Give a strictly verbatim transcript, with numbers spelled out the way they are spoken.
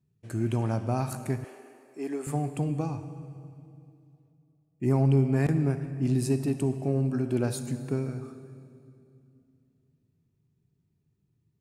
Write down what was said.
que dans la barque, et le vent tomba. Et en eux-mêmes, ils étaient au comble de la stupeur.